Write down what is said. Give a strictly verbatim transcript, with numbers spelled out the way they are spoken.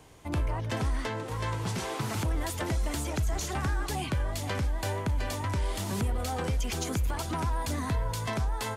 Никогда. Так больно оставлять на сердце шрамы. Но не было у этих чувств обмана.